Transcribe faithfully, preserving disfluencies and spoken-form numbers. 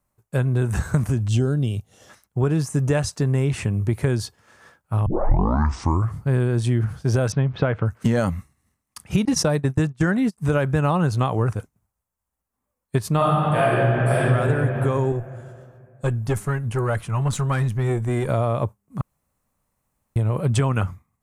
and the, the journey? What is the destination? Because uh, Cypher, as you is that his name? Cypher. Yeah. He decided the journey that I've been on is not worth it. It's not. I'd, I'd rather go a different direction. Almost reminds me of the, uh, you know, a Jonah.